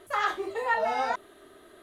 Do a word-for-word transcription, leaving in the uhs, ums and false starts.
สามเดือนแล้ว